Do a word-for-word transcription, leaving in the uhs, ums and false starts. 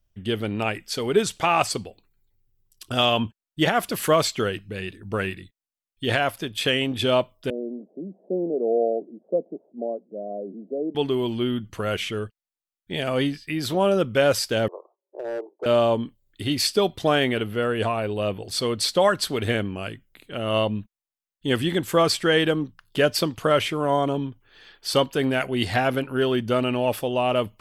given night. So it is possible. Um, you have to frustrate Brady. You have to change up things. He's seen it all. He's such a smart guy. He's able to elude pressure. You know, he's he's one of the best ever. And um, he's still playing at a very high level. So it starts with him, Mike. Um, you know, if you can frustrate him, get some pressure on him, something that we haven't really done an awful lot of